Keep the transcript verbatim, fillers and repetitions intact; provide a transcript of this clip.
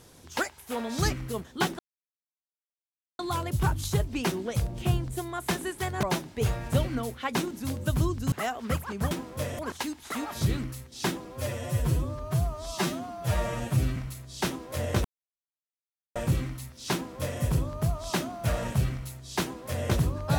Tricks on them, lick them like a lollipop should be lit. Came to my senses and I broke big. Don't know how you do the voodoo. Hell makes me wanna, wanna shoot, shoot, shoot. Shoot,